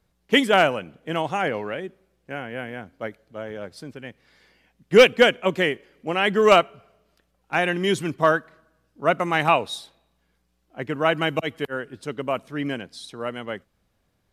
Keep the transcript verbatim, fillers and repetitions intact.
Kings Island in Ohio, right? Yeah, yeah, yeah, by, by uh, Cincinnati. Good, good. Okay, when I grew up, I had an amusement park right by my house. I could ride my bike there. It took about three minutes to ride my bike.